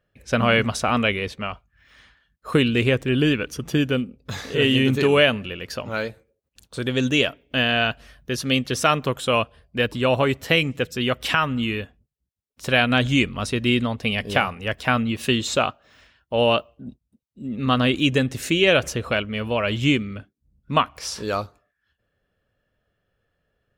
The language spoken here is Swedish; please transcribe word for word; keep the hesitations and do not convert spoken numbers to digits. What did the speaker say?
Sen har jag ju massa andra grejer som jag skyldigheter i livet. Så tiden är ju inte oändlig liksom. Nej. Så det är väl det. Eh, det som är intressant också, det är att jag har ju tänkt efter, jag kan ju träna gym. Alltså det är någonting jag kan. Ja. Jag kan ju fysa. Och man har ju identifierat sig själv med att vara gym max. Ja.